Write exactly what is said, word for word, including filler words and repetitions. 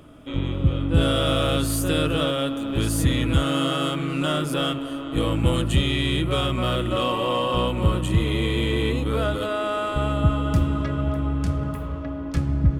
دست رد به سینم نزن یا مجیبم لا مجیب له.